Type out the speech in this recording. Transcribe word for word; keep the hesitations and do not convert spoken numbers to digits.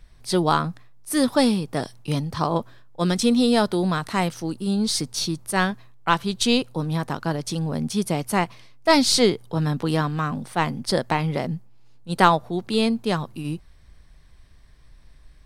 之王，智慧的源头。我们今天要读马太福音十七章 R P G， 我们要祷告的经文记载在，但是我们不要冒犯这般人，你到湖边钓鱼。